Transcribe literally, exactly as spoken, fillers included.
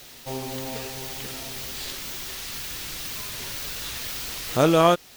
هل